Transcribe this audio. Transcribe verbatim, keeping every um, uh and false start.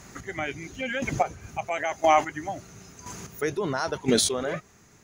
Porque, mas não tinha jeito de apagar com a água de mão. Foi do nada, começou, né?